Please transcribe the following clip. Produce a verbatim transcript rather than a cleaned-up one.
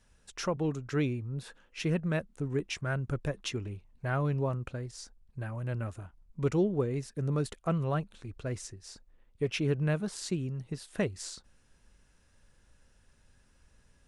troubled dreams she had met the rich man perpetually, now in one place, now in another, but always in the most unlikely places, yet she had never seen his face.